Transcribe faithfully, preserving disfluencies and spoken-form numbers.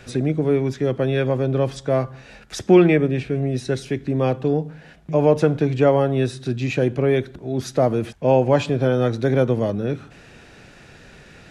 Sejmiku Wojewódzkiego pani Ewa Wędrowska. Wspólnie byliśmy w Ministerstwie Klimatu. Owocem tych działań jest dzisiaj projekt ustawy o właśnie terenach zdegradowanych.